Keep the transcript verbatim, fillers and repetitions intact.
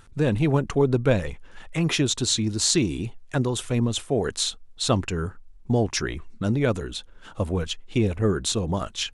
Then he went toward the bay, anxious to see the sea and those famous forts, Sumter, Moultrie, and the others, of which he had heard so much.